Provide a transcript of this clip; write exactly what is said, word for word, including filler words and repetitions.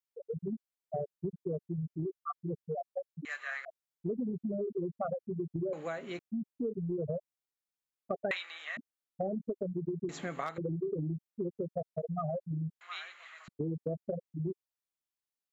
किया जाएगा, लेकिन इसमें ऐसा है कि जो दिया हुआ है एक चीज के लिए है, पता ही नहीं है कौन से कैंडिडेट इसमें भाग लेंगे। करना है जो